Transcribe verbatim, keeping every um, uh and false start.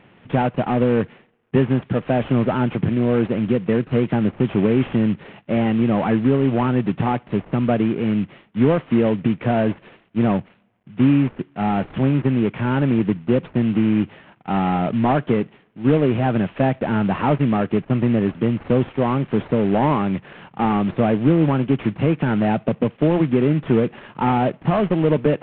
reach out to other business professionals, entrepreneurs, and get their take on the situation. And, you know, I really wanted to talk to somebody in your field because, you know, these uh, swings in the economy, the dips in the uh, market really have an effect on the housing market, something that has been so strong for so long. Um, so I really want to get your take on that. But before we get into it, uh, tell us a little bit